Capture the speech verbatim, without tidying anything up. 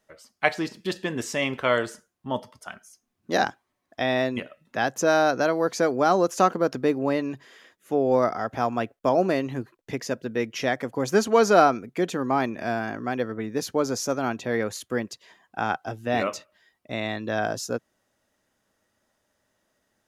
Actually, it's just been the same cars multiple times. Yeah. And yeah. that's uh that works out well. Let's talk about the big win for our pal Mike Bowman, who picks up the big check. Of course, this was um good to remind uh, remind everybody. This was a Southern Ontario Sprint uh, event, yep. and uh, so